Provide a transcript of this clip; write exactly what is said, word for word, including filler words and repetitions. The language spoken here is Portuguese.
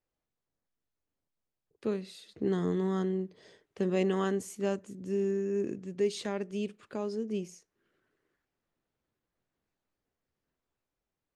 Pois, não, não há, ne- também não há necessidade de, de deixar de ir por causa disso.